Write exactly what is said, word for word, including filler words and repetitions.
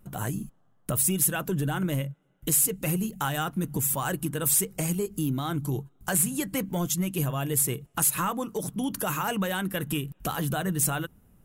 बताई तफसीर सिरातुल जनान में है, इससे पहली आयात में कुफ्फार की तरफ से अहले ईमान को अज़ियतें पहुंचने के हवाले से अस्हाबुल उख्दूद का हाल बयान करके ताजदार रिसालत